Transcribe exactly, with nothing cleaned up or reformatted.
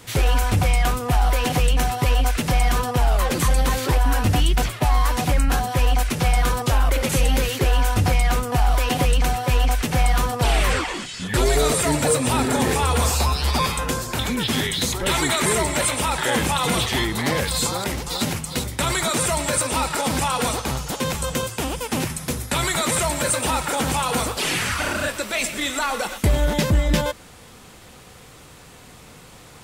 Louder.